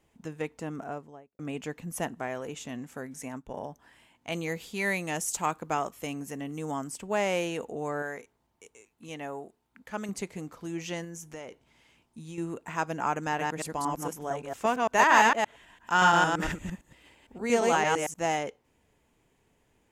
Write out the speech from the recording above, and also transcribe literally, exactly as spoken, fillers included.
the victim of like a major consent violation, for example, and you're hearing us talk about things in a nuanced way, or, you know, coming to conclusions that you have an automatic response of like, fuck that, um, realize that